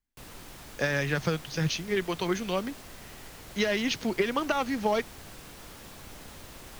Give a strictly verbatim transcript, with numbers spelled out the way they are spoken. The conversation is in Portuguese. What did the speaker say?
É, já fazendo tudo certinho, ele botou o mesmo nome. E aí, tipo, ele mandava em voz